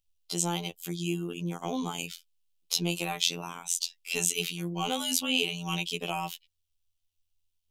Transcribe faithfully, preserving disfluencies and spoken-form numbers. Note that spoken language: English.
design it for you in your own life to make it actually last. Because if you want to lose weight and you want to keep it off,